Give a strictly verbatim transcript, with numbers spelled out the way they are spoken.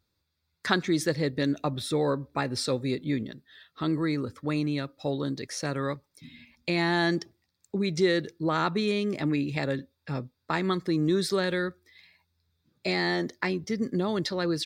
countries that had been absorbed by the Soviet Union, Hungary, Lithuania, Poland, et cetera. And we did lobbying, and we had a, a bi-monthly newsletter. And I didn't know until I was